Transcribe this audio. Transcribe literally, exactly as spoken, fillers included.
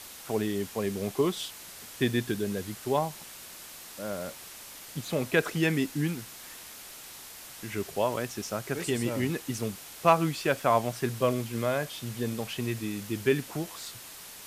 pour les, pour les Broncos. T D te donne la victoire. Euh, ils sont en quatrième et une. Je crois, ouais, c'est ça. Quatrième oui, c'est et ça. une. Ils n'ont pas réussi à faire avancer le ballon du match. Ils viennent d'enchaîner des, des belles courses.